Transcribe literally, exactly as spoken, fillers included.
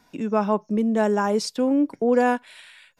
überhaupt Minderleistung oder